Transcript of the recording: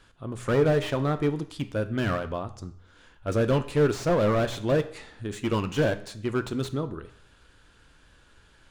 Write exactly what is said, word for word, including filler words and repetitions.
I'm afraid I shall not be able to keep that mare I bought, and as I don't care to sell her, I should like, if you don't object, to give her to Miss Milbury."